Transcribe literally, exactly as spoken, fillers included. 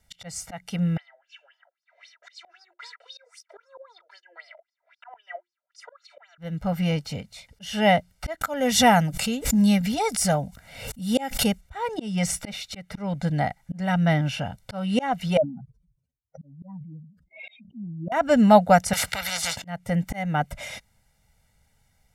Jeszcze z takim bym powiedzieć, że te koleżanki nie wiedzą, jakie panie jesteście trudne dla męża. To ja wiem. To ja wiem. Ja bym mogła coś powiedzieć na ten temat.